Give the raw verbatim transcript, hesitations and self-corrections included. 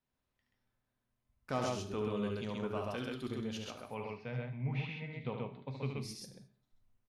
Każdy pełnoletni obywatel, który mieszka w Polsce, musi mieć dowód osobisty.